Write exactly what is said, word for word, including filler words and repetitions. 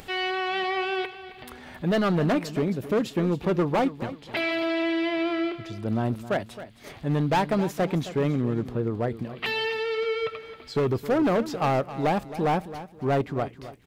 And then on the next string, the third string, we'll play the right note, which is the ninth fret. And then back on the second string, and we're going to play the right note. So the four notes are left, left, right, right.